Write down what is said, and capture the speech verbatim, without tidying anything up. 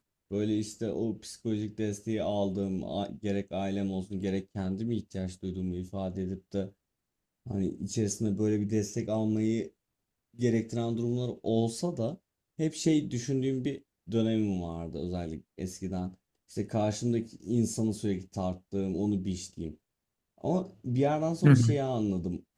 Böyle işte o psikolojik desteği aldığım, a- gerek ailem olsun gerek kendim ihtiyaç duyduğumu ifade edip de hani içerisinde böyle bir destek almayı gerektiren durumlar olsa da hep şey düşündüğüm bir dönemim vardı özellikle eskiden. İşte karşımdaki insanı sürekli tarttığım, onu biçtiğim. Ama bir yerden Hı sonra hı. şeyi anladım.